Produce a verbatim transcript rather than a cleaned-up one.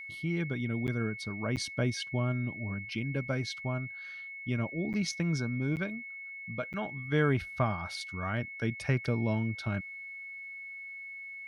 here, but, you know, whether it's a race-based one or a gender-based one, you know, all these things are moving, but not very fast, right? They take a long time.